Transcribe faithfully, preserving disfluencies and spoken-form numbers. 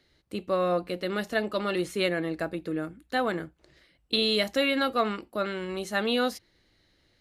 tipo que te muestran cómo lo hicieron el capítulo. Está bueno. Y estoy viendo con, con mis amigos